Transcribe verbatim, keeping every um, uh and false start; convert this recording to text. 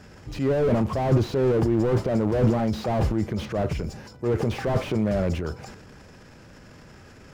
T A, and I'm proud to say that we worked on the Red Line South reconstruction. We're the construction manager.